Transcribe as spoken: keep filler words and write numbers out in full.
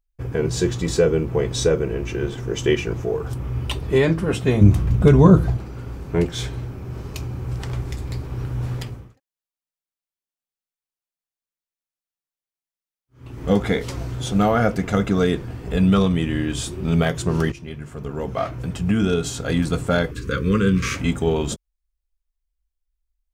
and sixty-seven point seven inches for station four. Interesting. Good work. Thanks. Okay, so now I have to calculate in millimeters the maximum reach needed for the robot. And to do this, I use the fact that one inch equals